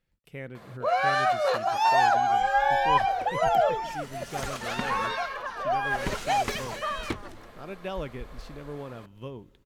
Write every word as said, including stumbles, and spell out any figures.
candid- her candidacy before it even, before she even got underway. She never won a single vote. Not a delegate, and she never won a vote.